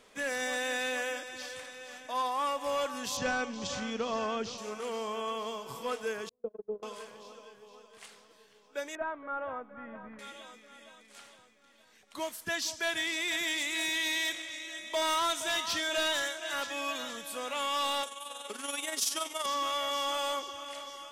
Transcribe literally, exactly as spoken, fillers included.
آورد شمشیراشونو خودش بمیرم مرا دیدی گفتش برید با ذکر ابو تراب روی شما